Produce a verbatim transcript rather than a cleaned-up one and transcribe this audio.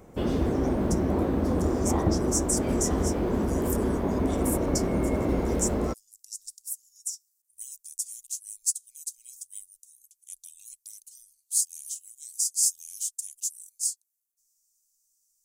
Species and spaces, for all benefit from the next level of business performance. Read the Tech Trends twenty twenty-three report at deloitte dot com slash U S slash tech trends.